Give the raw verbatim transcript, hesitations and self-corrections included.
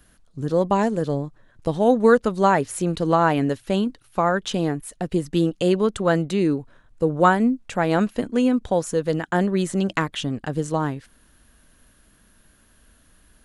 Little by little, the whole worth of life seemed to lie in the faint, far chance of his being able to undo the one triumphantly impulsive and unreasoning action of his life.